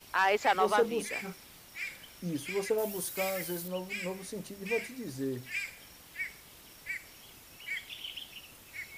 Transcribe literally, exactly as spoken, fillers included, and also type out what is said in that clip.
Ah, essa é a nova você vida. Busca... Isso, você vai buscar, às vezes, novo, novo sentido. E vou te dizer,